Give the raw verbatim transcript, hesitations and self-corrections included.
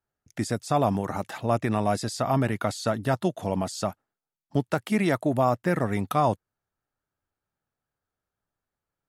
Enttiset salamurhat latinalaisessa Amerikassa ja Tukholmassa, mutta kirja kuvaa terrorin kautta